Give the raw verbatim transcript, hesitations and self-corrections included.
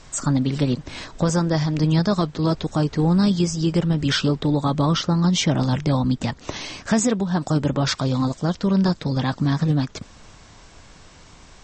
Сханы билгелим. Казанда һәм дөньяда Габдулла Тукай тууына йөз егерме биш ел тулуга багышланган чаралар дәвам итә. Хәзер бу һәм кайбер башка яңалыклар турында тулырак мәгълүмат.